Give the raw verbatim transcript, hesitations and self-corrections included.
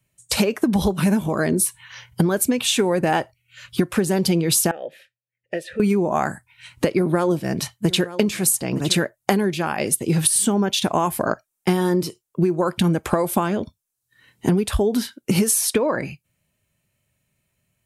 take the bull by the horns and let's make sure that you're presenting yourself as who you are, that you're relevant, that you're, you're relevant, interesting, that, that you're, you're energized, that you have so much to offer. And we worked on the profile and we told his story.